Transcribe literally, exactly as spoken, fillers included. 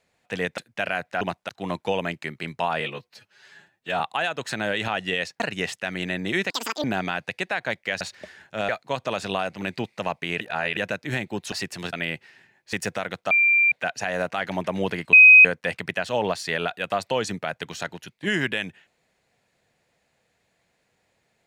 ajattelin, että täräyttää kun on kolmenkympin pailut. Ja ajatuksena jo ihan jees järjestäminen, niin yhtäkkiä nämä, että ketä kaikkea äh, kohtalaisen laaja tuttava piiri, ja jätät yhden kutsun sitten semmoista, niin sitten se tarkoittaa, että sä jätät aika monta muutakin kutsuja, että ehkä pitäisi olla siellä. Ja taas toisinpäin, että kun sä kutsut yhden,